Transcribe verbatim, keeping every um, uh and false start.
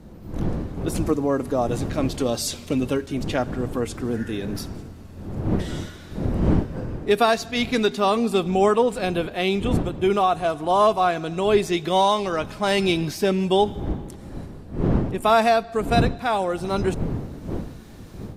Listen for the word of God as it comes to us from the thirteenth chapter of First Corinthians. If I speak in the tongues of mortals and of angels, but do not have love, I am a noisy gong or a clanging cymbal. If I have prophetic powers and understanding,